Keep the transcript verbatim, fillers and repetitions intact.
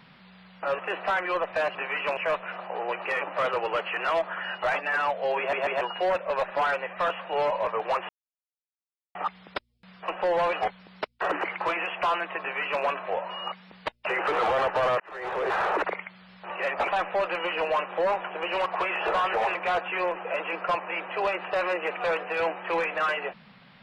Uh, at this time, you're the fast division truck. We'll get further, we'll let you know. Right now, all we have, we have a report of a fire on the first floor of a one floor. Please respond to Division one four. Can you put the one up on our screen, please? Yeah, time for Division one four. Division one, please respond to got you. Engine company two eight seven, your third due, two eight nine.